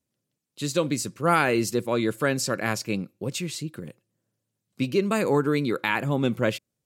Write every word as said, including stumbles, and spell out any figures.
Just don't be surprised if all your friends start asking, what's your secret? Begin by ordering your at-home impression